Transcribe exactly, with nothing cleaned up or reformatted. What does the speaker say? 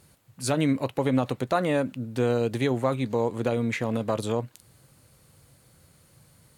Zanim odpowiem na to pytanie, d- dwie uwagi, bo wydają mi się one bardzo